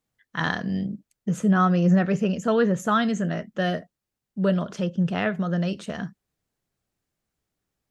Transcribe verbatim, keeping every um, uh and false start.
um, the tsunamis and everything, it's always a sign, isn't it, that we're not taking care of Mother Nature.